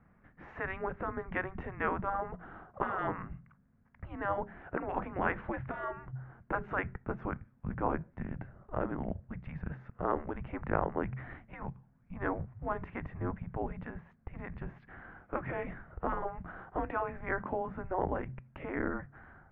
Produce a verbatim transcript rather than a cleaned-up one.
sitting with them and getting to know them, um, you know, and walking life with them. That's like, that's what, what God did. I mean, like Jesus, um, when he came down, like, he, you know, wanted to get to know people. He just, he didn't just, okay, um, I'm gonna do all these miracles and not, like, care.